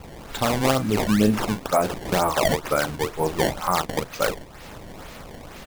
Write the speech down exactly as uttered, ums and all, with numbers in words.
Timer müssen mindestens dreißig Jahre alt sein, bevor sie ein Haken zeigen.